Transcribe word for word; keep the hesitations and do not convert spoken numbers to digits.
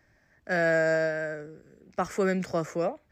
euh, parfois même trois fois.